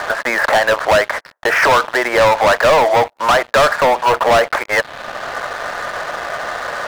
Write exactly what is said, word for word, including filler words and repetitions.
just these kind of like this short video of like, oh, what might Dark Souls look like in